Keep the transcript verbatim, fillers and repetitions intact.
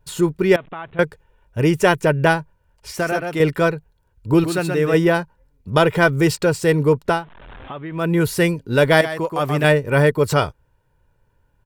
सुप्रिया पाठक, ऋचा चड्डा, शरद केलकर, गुलसन देवैया, बर्खा बिष्ट सेनगुप्ता, अभिमन्यु सिंह लगायतको अभिनय रहेको छ।